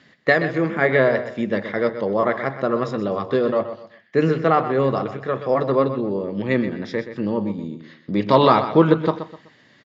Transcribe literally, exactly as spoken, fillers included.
تعمل فيهم حاجة تفيدك، حاجة تطوّرك، حتى لو مثلًا لو هتقرا، تنزل تلعب رياضة، على فكرة الحوار ده برضه مهم، أنا شايف إن هو بي بيطلّع كل الطاقة